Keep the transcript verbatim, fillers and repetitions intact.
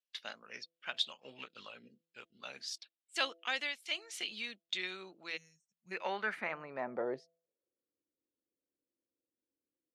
families. Perhaps not all at the moment, but most. So are there things that you do with, with older family members